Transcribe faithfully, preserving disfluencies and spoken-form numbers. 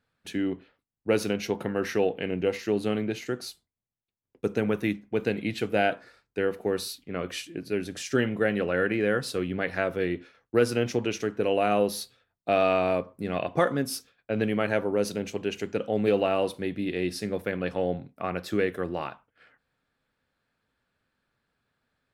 to residential, commercial, and industrial zoning districts. But then with the, within each of that, there, of course, you know, ex- there's extreme granularity there. So you might have a residential district that allows, uh, you know, apartments, and then you might have a residential district that only allows maybe a single family home on a two acre lot.